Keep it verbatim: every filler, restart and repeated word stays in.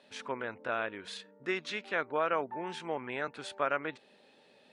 Nos comentários, dedique agora alguns momentos para meditar.